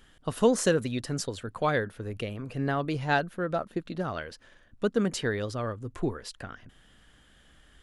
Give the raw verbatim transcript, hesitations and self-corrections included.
A full set of the utensils required for the game can now be had for about fifty dollars, but the materials are of the poorest kind.